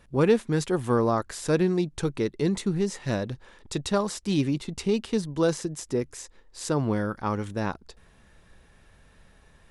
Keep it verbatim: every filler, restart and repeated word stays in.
What if Mister Verloc suddenly took it into his head to tell Stevie to take his blessed sticks somewhere out of that?